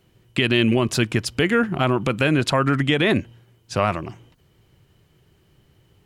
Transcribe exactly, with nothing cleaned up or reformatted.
get in once it gets bigger. I don't, but then it's harder to get in. So I don't know.